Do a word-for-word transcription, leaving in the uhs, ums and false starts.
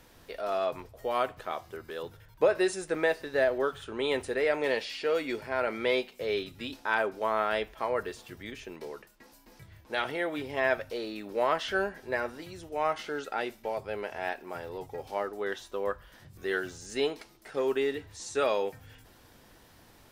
um, quadcopter build. But this is the method that works for me, and today I'm going to show you how to make a D I Y power distribution board. Now here we have a washer. Now these washers, I bought them at my local hardware store. They're zinc coated, so